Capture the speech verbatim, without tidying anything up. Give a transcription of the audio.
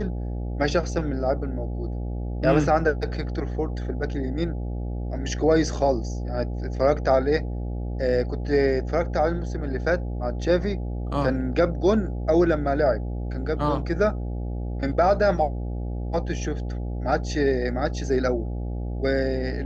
ماشي احسن من اللعيبه الموجوده. يعني مثلا امم عندك هيكتور فورت في الباك اليمين مش كويس خالص، يعني اتفرجت عليه. آه كنت اتفرجت عليه الموسم اللي فات مع تشافي، اه كان جاب جون اول لما لعب، كان جاب جون اه كده، من بعدها ما عدتش شفته، ما عادش ما عادش زي الاول. و